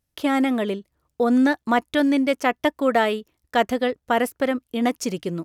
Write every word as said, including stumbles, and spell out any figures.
ആഖ്യാനങ്ങളിൽ, ഒന്ന് മറ്റൊന്നിന്റെ ചട്ടക്കൂടായി കഥകൾ പരസ്പരം ഇണച്ചിരിക്കുന്നു.